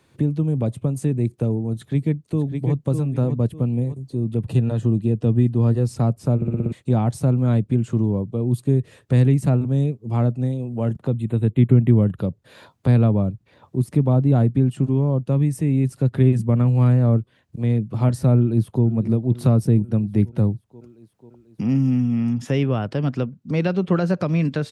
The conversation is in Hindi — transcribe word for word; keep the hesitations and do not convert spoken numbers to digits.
आईपीएल तो मैं बचपन से देखता हूँ, मुझे क्रिकेट तो बहुत पसंद था बचपन में, जो जब खेलना शुरू किया तभी दो हज़ार सात साल या आठ साल में आईपीएल शुरू हुआ। पर उसके पहले ही साल में भारत ने वर्ल्ड कप जीता था, टी ट्वेंटी वर्ल्ड कप पहला बार। उसके बाद ही आईपीएल शुरू हुआ और तभी से ये इसका क्रेज बना हुआ है, और मैं हर साल इसको मतलब उत्साह से एकदम देखता हूँ। हम्म, सही बात है। मतलब मेरा तो थोड़ा सा कम ही इंटरेस्ट